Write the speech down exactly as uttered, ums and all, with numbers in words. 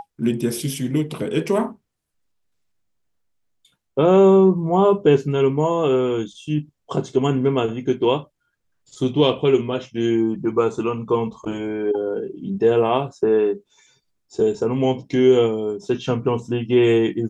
le dessus sur l'autre. Et toi? Euh, moi, personnellement, euh, je suis pratiquement du même avis que toi. Surtout après le match de, de Barcelone contre euh, Inter, là, c'est, c'est, ça nous montre que euh, cette Champions League est, est